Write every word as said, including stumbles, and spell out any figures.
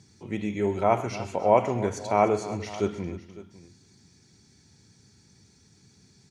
sowie die geografische Verortung des Tales umstritten.